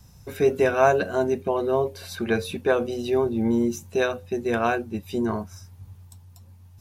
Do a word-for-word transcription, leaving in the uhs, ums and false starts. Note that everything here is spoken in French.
fédérale indépendante sous la supervision du ministère fédéral des Finances.